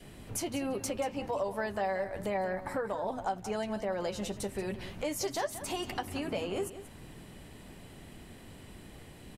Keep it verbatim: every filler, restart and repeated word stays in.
to do to get people over their their hurdle of dealing with their relationship to food is to just take a few days